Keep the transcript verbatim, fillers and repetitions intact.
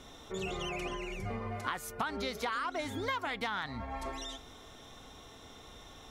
A sponge's job is never done.